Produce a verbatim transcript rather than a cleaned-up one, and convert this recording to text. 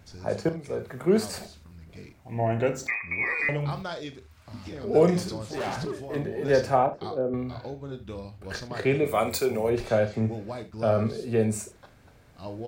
Hi Tim, seid gegrüßt. Moin Götz. Und ja, in, in der Tat ähm, relevante Neuigkeiten. Ähm, Jens,